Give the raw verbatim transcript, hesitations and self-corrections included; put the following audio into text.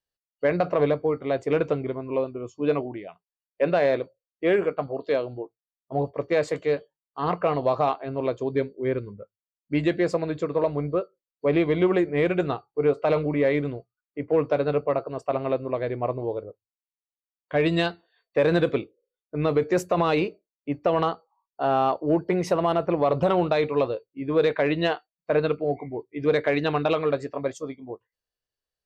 വേണ്ടത്ര വില പോയിട്ടില്ല ചിലയിടത്തെങ്കിലും എന്നുള്ളതിന്റെ ഒരു സൂചന കൂടിയാണ്. എന്തായാലും ഏഴ് ഘട്ടം പൂർത്തിയാകുമ്പോൾ നമുക്ക് പ്രത്യാശയ്ക്ക് ആർക്കാണ് വക എന്നുള്ള ചോദ്യം ഉയരുന്നുണ്ട്. ബി ജെ പിയെ സംബന്ധിച്ചിടത്തോളം മുൻപ് വലിയ വെല്ലുവിളി നേരിടുന്ന ഒരു സ്ഥലം കൂടിയായിരുന്നു ഇപ്പോൾ തെരഞ്ഞെടുപ്പ് നടക്കുന്ന സ്ഥലങ്ങൾ എന്നുള്ള കാര്യം മറന്നു പോകരുത്. കഴിഞ്ഞ തെരഞ്ഞെടുപ്പിൽ നിന്ന് വ്യത്യസ്തമായി ഇത്തവണ വോട്ടിംഗ് ശതമാനത്തിൽ വർധന ഉണ്ടായിട്ടുള്ളത് ഇതുവരെ കഴിഞ്ഞ തെരഞ്ഞെടുപ്പ് നോക്കുമ്പോൾ, ഇതുവരെ കഴിഞ്ഞ മണ്ഡലങ്ങളുടെ ചിത്രം പരിശോധിക്കുമ്പോൾ